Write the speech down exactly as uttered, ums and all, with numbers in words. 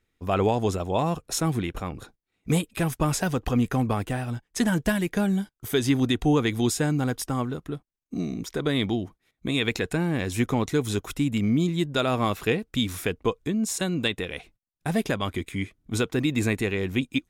valoir vos avoirs sans vous les prendre. Mais quand vous pensez à votre premier compte bancaire, tu sais, dans le temps à l'école, là, vous faisiez vos dépôts avec vos scènes dans la petite enveloppe. Là. Hum, c'était bien beau. Mais avec le temps, ce vieux compte-là vous a coûté des milliers de dollars en frais, puis vous ne faites pas une scène d'intérêt. Avec la banque Q, vous obtenez des intérêts élevés et